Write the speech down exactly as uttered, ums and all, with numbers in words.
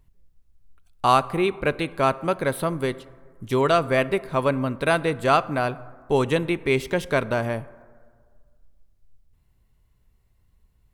ਆਖਰੀ ਪ੍ਰਤੀਕਾਤਮਕ ਰਸਮ ਵਿੱਚ, ਜੋੜਾ ਵੈਦਿਕ ਹਵਨ ਮੰਤਰਾਂ ਦੇ ਜਾਪ ਨਾਲ ਭੋਜਨ ਦੀ ਪੇਸ਼ਕਸ਼ ਕਰਦਾ ਹੈ।